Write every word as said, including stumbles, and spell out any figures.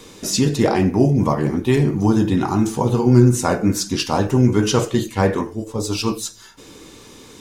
Die Ein-Bogen-Variante wurde den Anforderungen seitens Gestaltung, Wirtschaftlichkeit und Hochwasserschutz